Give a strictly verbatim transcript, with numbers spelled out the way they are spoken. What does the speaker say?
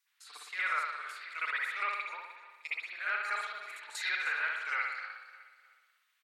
asociadas con el síndrome crónico en general causan disfunción renal crónica.